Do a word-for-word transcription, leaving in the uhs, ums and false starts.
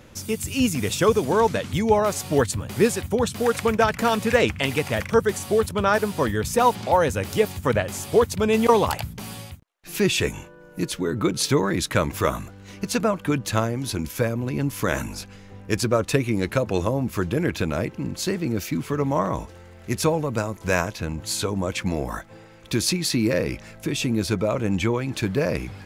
It's easy to show the world that you are a sportsman. Visit for sportsman dot com today and get that perfect sportsman item for yourself or as a gift for that sportsman in your life. Fishing. It's where good stories come from. It's about good times and family and friends. It's about taking a couple home for dinner tonight and saving a few for tomorrow. It's all about that and so much more. To C C A, fishing is about enjoying today